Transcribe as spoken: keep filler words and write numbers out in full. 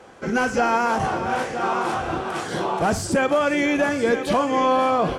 نظر بسته بریدن یه تومو